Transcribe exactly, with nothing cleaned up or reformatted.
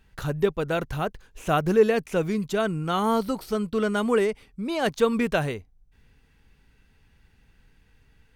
खाद्यपदार्थात साधलेल्या चवींच्या नाजूक संतुलनामुळे मी अचंबित आहे.